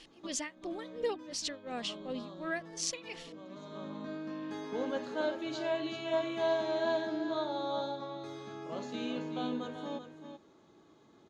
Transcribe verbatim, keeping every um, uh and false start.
He was at the window, Mister Rush, while you were at the safe. وما تخافيش عليا يا أما راسي يبقى مرفوع